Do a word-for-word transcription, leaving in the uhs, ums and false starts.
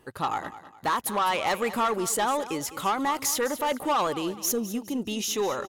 car. That's why every car we sell is CarMax certified quality, so you can be sure